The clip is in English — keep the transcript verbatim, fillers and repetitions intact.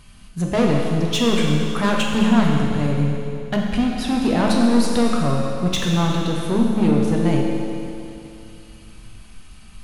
The bailiff and the children crouched behind the paling and peeped through the outermost dog hole, which commanded a full view of the lake.